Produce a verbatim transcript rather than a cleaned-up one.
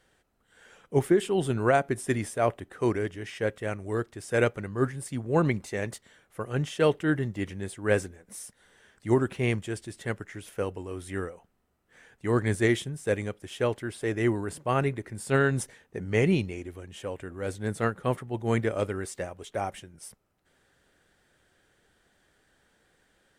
Officials in Rapid City, South Dakota just shut down work to set up an emergency warming tent for unsheltered indigenous residents. The order came just as temperatures fell below zero. The organizations setting up the shelters say they were responding to concerns that many Native unsheltered residents aren't comfortable going to other established options.